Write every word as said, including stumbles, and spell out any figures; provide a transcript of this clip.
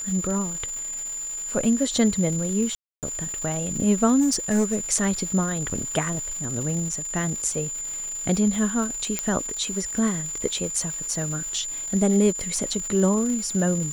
and broad, for English gentlemen were usually built that way, and Yvonne's overexcited mind went galloping on the wings of fancy, and in her heart she felt that she was glad that she had suffered so much, and then lived through such a glorious moment